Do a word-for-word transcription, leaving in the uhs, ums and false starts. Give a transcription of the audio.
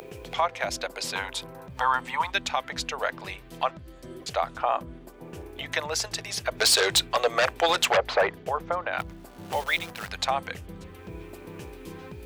podcast episodes by reviewing the topics directly on dot com. You can listen to these episodes on the MedBullets website or phone app while reading through the topic.